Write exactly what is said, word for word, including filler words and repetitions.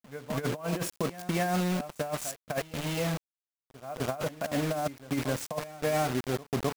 Wir wollen diskutieren, dass K I gerade verändert, wie wir Software, wie wir Produkte